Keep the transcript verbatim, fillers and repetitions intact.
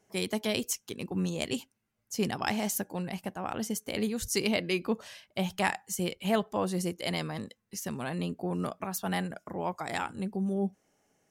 tekee itsekin niin kuin mieli siinä vaiheessa, kun ehkä tavallisesti. Eli just siihen niin kuin, ehkä se helppous ja sitten enemmän semmoinen niin kuin rasvainen ruoka ja niin kuin muu